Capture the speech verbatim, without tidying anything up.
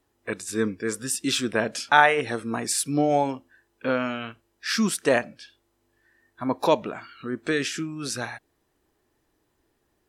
at Zim, there's this issue that I have my small uh, shoe stand. I'm a cobbler. I repair shoes. I